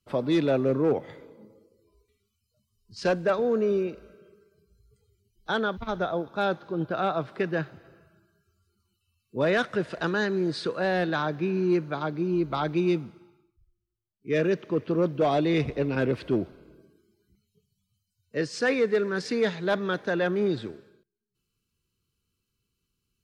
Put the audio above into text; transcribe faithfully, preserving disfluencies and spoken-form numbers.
فضيلة للروح. صدقوني أنا بعض أوقات كنت أقف كده ويقف أمامي سؤال عجيب عجيب عجيب، يا ريتكم تردوا عليه إن عرفتوه. السيد المسيح لما تلاميذه